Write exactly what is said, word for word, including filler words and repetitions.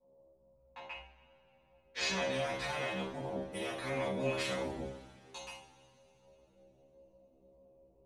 Sha ɗaya tara da uku ya kama goma sha uku.